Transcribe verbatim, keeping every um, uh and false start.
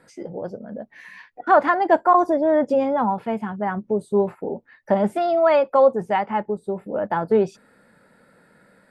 死或什么的。还有他那个钩子就是今天让我非常非常不舒服，可能是因为钩子实在太不舒服了，导致于